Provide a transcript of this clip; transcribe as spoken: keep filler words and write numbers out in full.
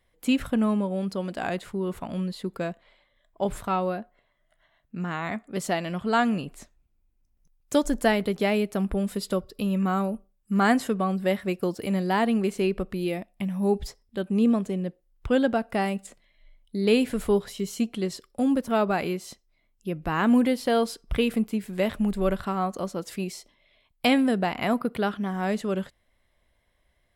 initiatief genomen rondom het uitvoeren van onderzoeken op vrouwen. Maar we zijn er nog lang niet. Tot de tijd dat jij je tampon verstopt in je mouw, maandverband wegwikkelt in een lading wc-papier en hoopt dat niemand in de prullenbak kijkt, leven volgens je cyclus onbetrouwbaar is, je baarmoeder zelfs preventief weg moet worden gehaald als advies en we bij elke klacht naar huis worden